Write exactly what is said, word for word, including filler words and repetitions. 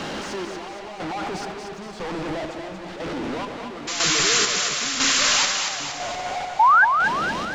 Marcus, so only get that chance. Thank you. Welcome.